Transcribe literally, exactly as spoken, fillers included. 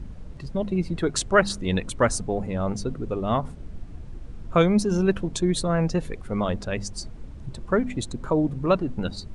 "It is not easy to express the inexpressible," he answered with a laugh. "Holmes is a little too scientific for my tastes. It approaches to cold-bloodedness.